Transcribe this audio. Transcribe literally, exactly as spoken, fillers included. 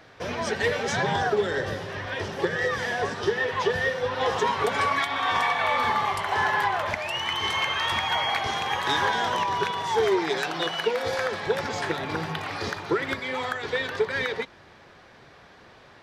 Ace Hardware, K S J J one oh two point nine. And Pepsi and the Four Horsemen bringing you our event today.